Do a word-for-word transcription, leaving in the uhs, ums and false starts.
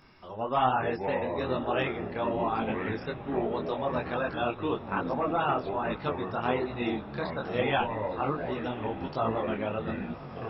caqabadaha haysta ergada Mareykanka oo aan haysan kuwa wadamada kale qaarkood caqabadahaas oo ay ka mid tahay inay ka shaqeeyaan xarun ciidan oo ku taala magaalada